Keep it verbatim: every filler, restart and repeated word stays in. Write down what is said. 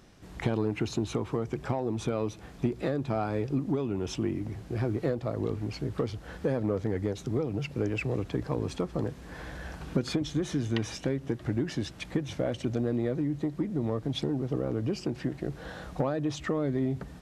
cattle interests and so forth, that call themselves the Anti-Wilderness League. They have the Anti-Wilderness League. Of course, they have nothing against the wilderness, but they just want to take all the stuff on it. But since this is the state that produces kids faster than any other, you'd think we'd be more concerned with a rather distant future. Why destroy the